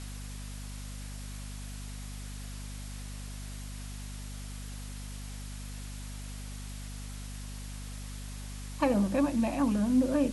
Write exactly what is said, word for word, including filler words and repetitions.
Thay đổi một cách mạnh mẽ hoặc lớn hơn nữa thì